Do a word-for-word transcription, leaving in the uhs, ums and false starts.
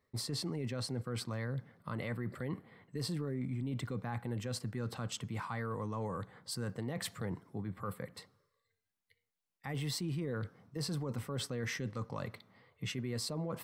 consistently adjusting the first layer on every print, this is where you need to go back and adjust the B L touch to be higher or lower so that the next print will be perfect. As you see here, this is what the first layer should look like. It should be a somewhat